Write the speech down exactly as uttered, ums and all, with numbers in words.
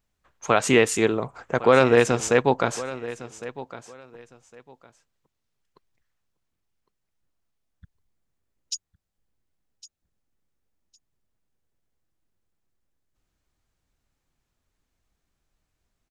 por así decirlo. ¿Te acuerdas de esas épocas?